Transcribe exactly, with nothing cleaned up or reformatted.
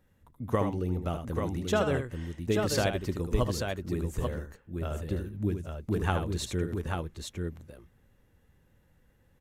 grumbling about them with each other, they decided to go public with their, with, uh, with, uh, with how it disturbed, with how it disturbed them.